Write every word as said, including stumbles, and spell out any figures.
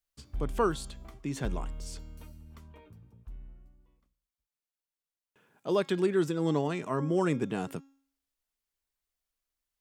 But first, these headlines. Elected leaders in Illinois are mourning the death of